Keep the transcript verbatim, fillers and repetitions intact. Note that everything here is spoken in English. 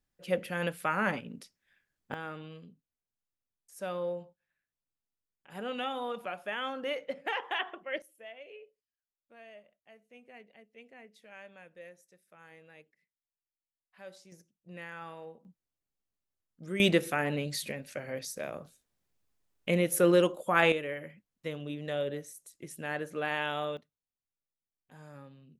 kept trying to find. Um, so I don't know if I found it per se, but I think I I think I try my best to find like how she's now redefining strength for herself. And it's a little quieter than we've noticed. It's not as loud. Um,